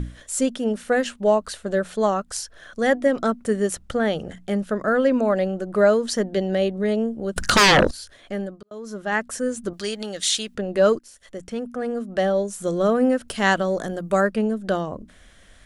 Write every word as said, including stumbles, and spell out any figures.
seeking fresh walks for their flocks, led them up to this plain, and from early morning the groves had been made ring with calls, and the blows of axes, the bleating of sheep and goats, the tinkling of bells, the lowing of cattle, and the barking of dogs.